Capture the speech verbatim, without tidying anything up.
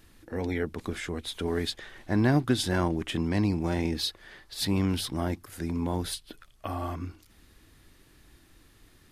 earlier book of short stories, and now Gazelle, which in many ways seems like the most um,